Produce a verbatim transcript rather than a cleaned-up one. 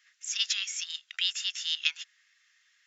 C J C, B T T, and